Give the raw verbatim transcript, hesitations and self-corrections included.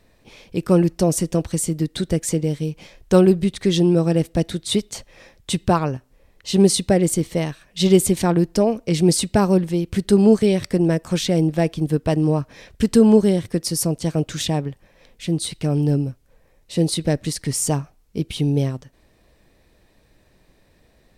Et quand le temps s'est empressé de tout accélérer, dans le but que je ne me relève pas tout de suite, tu parles. Je ne me suis pas laissé faire. J'ai laissé faire le temps et je ne me suis pas relevée. Plutôt mourir que de m'accrocher à une vague qui ne veut pas de moi. Plutôt mourir que de se sentir intouchable. Je ne suis qu'un homme. Je ne suis pas plus que ça. Et puis merde.